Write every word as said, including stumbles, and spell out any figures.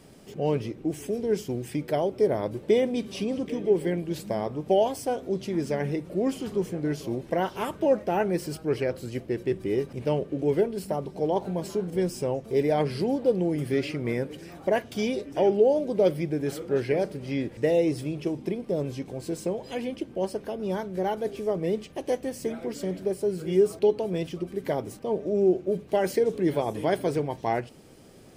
onde o Fundersul fica alterado, permitindo que o governo do estado possa utilizar recursos do Fundersul para aportar nesses projetos de P P P. Então, o governo do estado coloca uma subvenção, ele ajuda no investimento para que, ao longo da vida desse projeto, de dez, vinte ou trinta anos de concessão, a gente possa caminhar gradativamente até ter cem por cento dessas vias totalmente duplicadas. Então, o, o parceiro privado vai fazer uma parte,